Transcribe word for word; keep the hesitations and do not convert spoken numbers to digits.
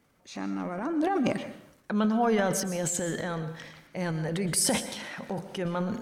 känna varandra mer. Man har ju alltså med sig en, en ryggsäck och man